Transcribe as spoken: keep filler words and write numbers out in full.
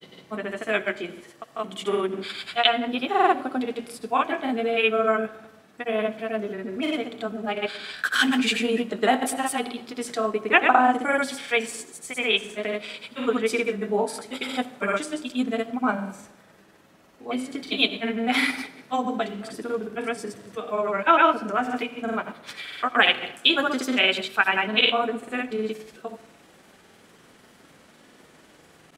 on the thirtieth of June. And they have contributed support, and they were very friendly. They told me, like, can't you read the website? It is totally there. But the first phrase says that you will receive the box if you have purchased it in that month. What is it in? And all the budget goes through the preferences for our house and the last thing in the month. Alright, it was just finally on the thirtieth of